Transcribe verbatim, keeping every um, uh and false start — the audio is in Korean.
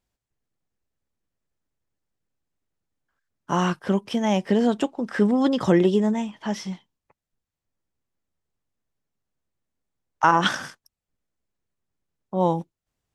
아, 그렇긴 해. 그래서 조금 그 부분이 걸리기는 해, 사실. 아, 어.